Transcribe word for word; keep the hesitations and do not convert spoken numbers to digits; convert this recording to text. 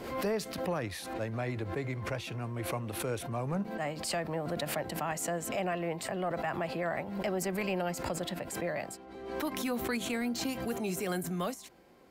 There's the place. They made a big impression on me from the first moment. They showed me all the different devices and I learned a lot about my hearing. It was a really nice, positive experience. Book your free hearing check with New Zealand's most